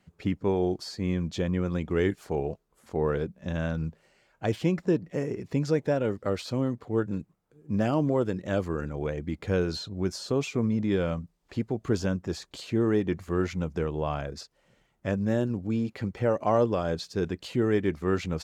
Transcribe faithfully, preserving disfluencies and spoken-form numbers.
people seemed genuinely grateful for it. And I think that uh, things like that are, are so important now more than ever in a way, because with social media, people present this curated version of their lives. And then we compare our lives to the curated version of